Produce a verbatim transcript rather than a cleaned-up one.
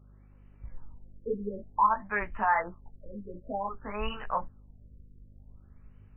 It was advertised in the campaign of